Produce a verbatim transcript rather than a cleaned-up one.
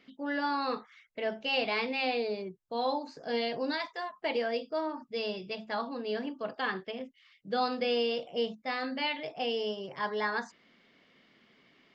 artículo, creo que era en el Post, eh, uno de estos periódicos de, de Estados Unidos importantes, donde Stanberg eh, hablaba